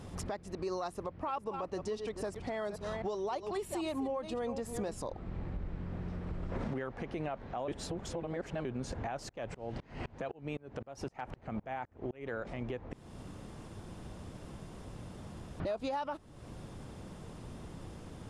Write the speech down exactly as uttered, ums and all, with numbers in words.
expected to be less of a problem, but the district says parents will likely see it more during dismissal. We are picking up elementary students as scheduled. That will mean that the buses have to come back later and get. Now, if you have a